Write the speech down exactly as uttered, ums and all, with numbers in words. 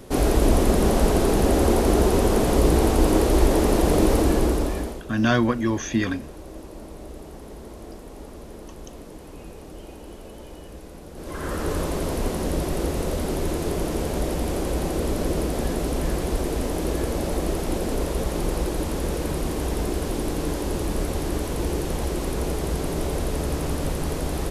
I know what you're feeling.